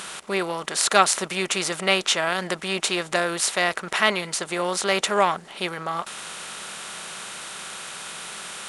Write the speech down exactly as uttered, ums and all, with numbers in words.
We will discuss the beauties of nature and the beauty of those fair companions of yours later on, he remarked.